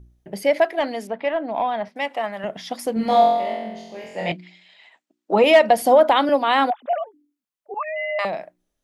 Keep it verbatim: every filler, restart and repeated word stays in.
بس هي فاكرة من الذاكرة إنه آه أنا سمعت عن الر الشخص ده كلام مش كويس زمان، وهي بس هو تعامله معاها محترم و